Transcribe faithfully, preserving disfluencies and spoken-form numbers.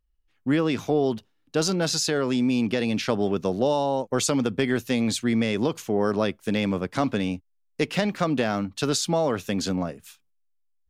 Really hold doesn't necessarily mean getting in trouble with the law or some of the bigger things we may look for, like the name of a company. It can come down to the smaller things in life.